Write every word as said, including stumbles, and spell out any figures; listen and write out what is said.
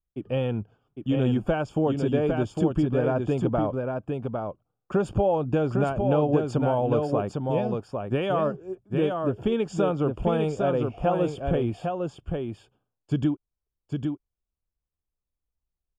And you know, you fast forward you know, today. Fast there's two people today, that I think about. That I think about. Chris Paul does Chris not Paul know what tomorrow looks like. Tomorrow yeah. looks like. They yeah. are. They the, are. The Phoenix Suns the, are the playing Suns at a hellish pace. Hellish pace to do. To do.